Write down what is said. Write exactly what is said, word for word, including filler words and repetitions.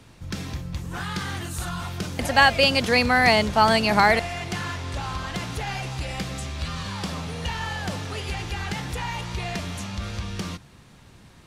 It's about being a dreamer and following your heart.